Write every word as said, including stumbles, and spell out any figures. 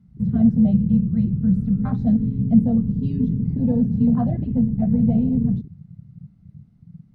time to make a great first impression. And so huge kudos to you, Heather, because every day you have